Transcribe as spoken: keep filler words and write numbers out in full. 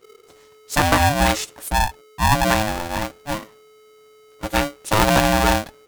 Someone wished for all the way.